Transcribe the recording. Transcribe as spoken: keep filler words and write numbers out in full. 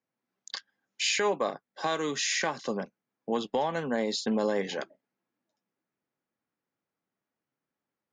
Shobha Purushothaman was born and raised in Malaysia.